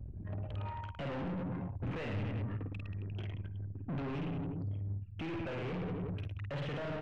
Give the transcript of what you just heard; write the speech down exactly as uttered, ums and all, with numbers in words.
এবং ফ্রেম। দুই টিউব প্যাডে স্ট্যাটাস